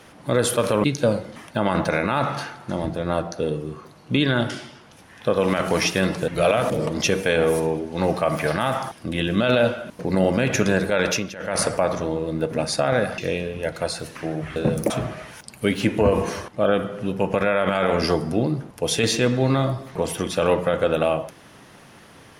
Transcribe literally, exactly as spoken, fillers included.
În rest, toată lumea, ne-am antrenat, ne-am antrenat bine, toată lumea conștientă. Galați începe un nou campionat, în ghilimele, cu nouă meciuri, dintre care cinci acasă, patru în deplasare, și e acasă cu o echipă care, după părerea mea, are un joc bun, posesie bună, construcția lor pleacă de la